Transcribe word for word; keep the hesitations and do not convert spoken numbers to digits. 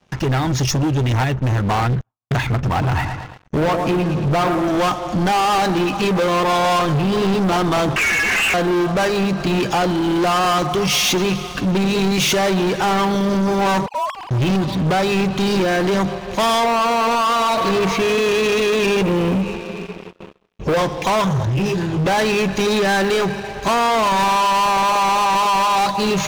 के नाम से शुरू जो निहायत मेहरबान रहमत वाला है। वइज़ बव्वअना लिइब्राहीम मकअल बैति अल्ला तुश्रिक बी शैअन वत्तखिज़ बैतिय लित्ताइफ़ीन वत्तहिर बैतिय लित्ताइफ़ीन